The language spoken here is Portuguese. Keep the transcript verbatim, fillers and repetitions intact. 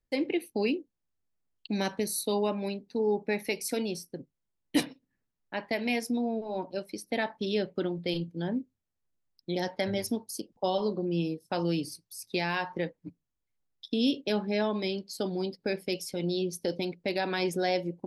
Sempre fui uma pessoa muito perfeccionista. Até mesmo eu fiz terapia por um tempo, né? E até mesmo o psicólogo me falou isso, psiquiatra, que eu realmente sou muito perfeccionista, eu tenho que pegar mais leve